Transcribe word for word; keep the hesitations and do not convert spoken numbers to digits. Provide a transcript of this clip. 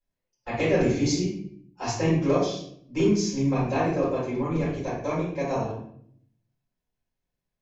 Aquest edifici està inclòs dins l'Inventari del Patrimoni Arquitectònic Català.